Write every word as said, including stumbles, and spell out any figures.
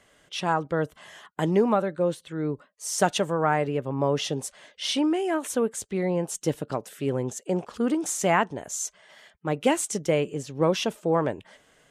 childbirth, a new mother goes through such a variety of emotions. She may also experience difficult feelings, including sadness. My guest today is Rocia Foreman.